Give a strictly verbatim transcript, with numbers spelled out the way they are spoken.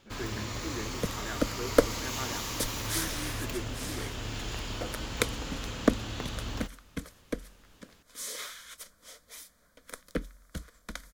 对人出人力考量和可开发量，中居世界第一位。